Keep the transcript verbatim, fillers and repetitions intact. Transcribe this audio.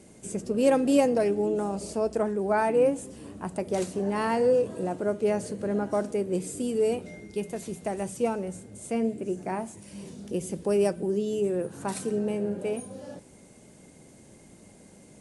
Se estuvieron viendo algunos otros lugares hasta que al final la propia Suprema Corte decide que estas instalaciones céntricas, que se puede acudir fácilmente,